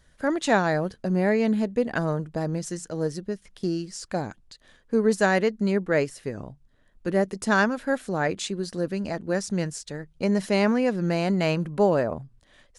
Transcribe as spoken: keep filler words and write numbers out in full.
From a child, Marion had been owned by Missus Elizabeth Key Scott, who resided near Braceville, but at the time of her flight she was living at Westminster in the family of a man named Boyle.